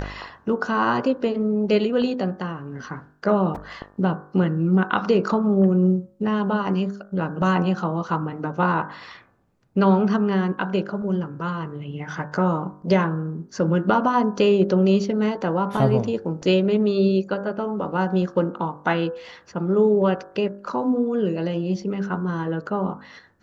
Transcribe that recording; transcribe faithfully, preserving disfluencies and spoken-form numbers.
ลูกค้าที่เป็น Delivery ต่างๆอะค่ะก็แบบเหมือนมาอัปเดตข้อมูลหน้าบ้านให้หลังบ้านให้เขาอะค่ะเหมือนแบบว่าน้องทำงานอัปเดตข้อมูลหลังบ้านอะไรอย่างเงี้ยค่ะก็อย่างสมมติว่าบ้านเจอยู่ตรงนี้ใช่ไหมแต่ว่าบ้านเลขครับผมที่ของเจไม่มีก็จะต้องแบบว่ามีคนออกไปสำรวจเก็บข้อมูลหรืออะไรอย่างงี้ใช่ไหมคะมาแล้วก็